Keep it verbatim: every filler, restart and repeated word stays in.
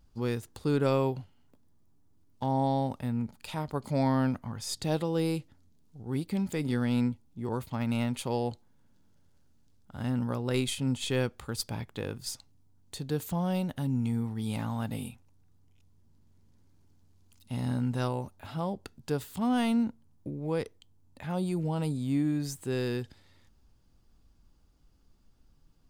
with Pluto all in Capricorn are steadily reconfiguring your financial and relationship perspectives to define a new reality. And they'll help define what how you want to use the